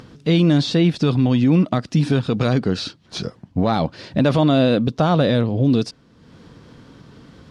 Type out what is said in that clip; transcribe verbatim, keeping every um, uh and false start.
eenenzeventig miljoen actieve gebruikers. Zo. Wauw. En daarvan uh, betalen er honderd